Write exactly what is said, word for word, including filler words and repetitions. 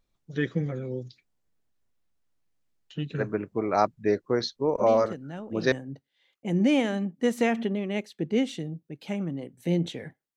देखूंगा जरूर। ठीक है। बिल्कुल आप देखो इसको और no मुझे end. And then this afternoon expedition became an adventure.